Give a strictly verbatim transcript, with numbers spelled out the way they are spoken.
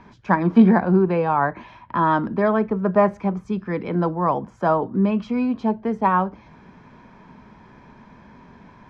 try and figure out who they are. Um, they're like the best kept secret in the world. So make sure you check this out.